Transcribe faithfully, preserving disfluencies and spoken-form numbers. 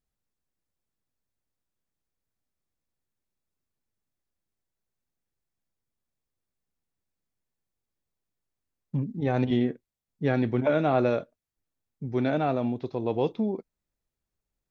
يعني يعني بناء على بناء على متطلباته